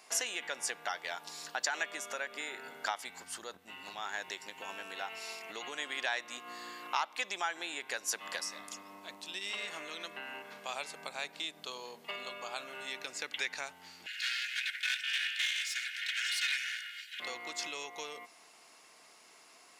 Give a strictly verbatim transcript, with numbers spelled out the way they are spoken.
से ये कंसेप्ट आ गया। अचानक इस तरह के काफ़ी खूबसूरत नुमा है देखने को हमें मिला, लोगों ने भी राय दी। आपके दिमाग में ये कंसेप्ट कैसे है? एक्चुअली हम लोग ने बाहर से पढ़ाई की तो हम लोग बाहर में भी ये कंसेप्ट देखा, तो कुछ लोगों को